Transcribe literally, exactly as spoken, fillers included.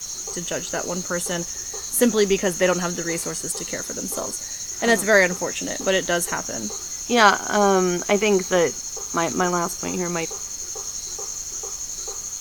to judge that one person simply because they don't have the resources to care for themselves. And it's very unfortunate, but it does happen. Yeah, um, I think that my, my last point here might